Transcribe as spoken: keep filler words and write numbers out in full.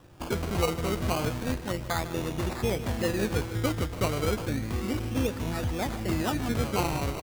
This local policy twenty-five minutes to the six. There is a super color. This vehicle has less than one hundred miles.